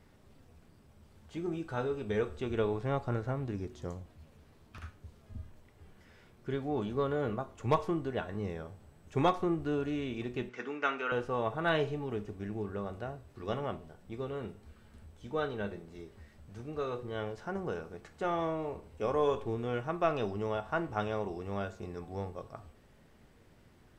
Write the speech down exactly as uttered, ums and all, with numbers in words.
지금 이 가격이 매력적이라고 생각하는 사람들이겠죠. 그리고 이거는 막 조막손들이 아니에요. 조막손들이 이렇게 대동단결해서 하나의 힘으로 이렇게 밀고 올라간다? 불가능합니다. 이거는 기관이라든지 누군가가 그냥 사는 거예요. 특정 여러 돈을 한 방에 운용할, 한 방향으로 운용할 수 있는 무언가가.